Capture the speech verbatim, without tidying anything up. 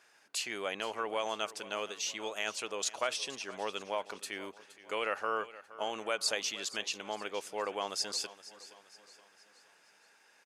Two, I know her well enough to know that she will answer those questions. You're more than welcome to go to her own website. She just mentioned a moment ago, Florida Wellness Institute.